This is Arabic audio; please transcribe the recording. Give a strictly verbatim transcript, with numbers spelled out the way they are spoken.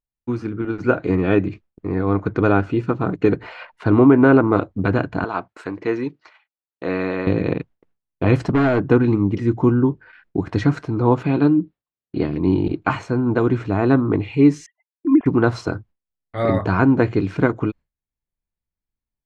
بوز الفيروس لا يعني عادي يعني، وانا كنت بلعب فيفا فكده. فالمهم ان انا لما بدات العب فانتازي، آه عرفت بقى الدوري الانجليزي كله، واكتشفت ان هو فعلا يعني احسن دوري في العالم من حيث إن في منافسه. انت اه. عندك الفرق كلها